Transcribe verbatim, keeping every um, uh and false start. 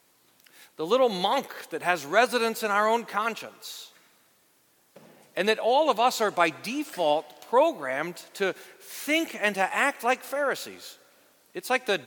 the little monk that has residence in our own conscience, and that all of us are by default programmed to think and to act like Pharisees. It's like the